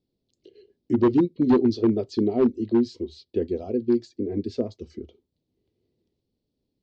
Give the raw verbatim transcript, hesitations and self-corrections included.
Überwinden wir unseren nationalen Egoismus, der geradewegs in ein Desaster führt.